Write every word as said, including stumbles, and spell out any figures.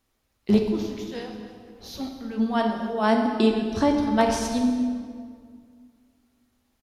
Les constructeurs sont le moine Roanne et le prêtre Maxime.